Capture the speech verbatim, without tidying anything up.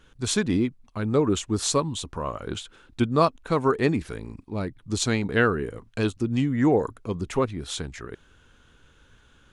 The city, I noticed with some surprise, did not cover anything like the same area as the New York of the twentieth century.